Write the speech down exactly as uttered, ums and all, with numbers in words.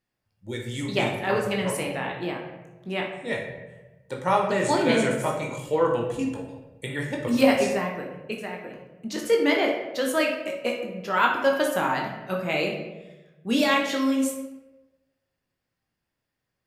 with you being Yeah, I was gonna say that, yeah. Yeah. Yeah. The problem The is you point guys are is fucking horrible people, and you're Yeah, hypocrites. exactly, exactly. Just admit it. Just, like, i i drop the facade, okay? We actually s